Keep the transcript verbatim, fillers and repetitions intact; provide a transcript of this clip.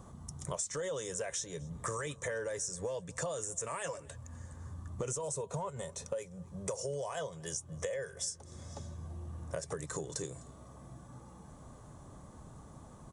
Australia is actually a great paradise as well because it's an island, but it's also a continent. Like, the whole island is theirs. That's pretty cool too.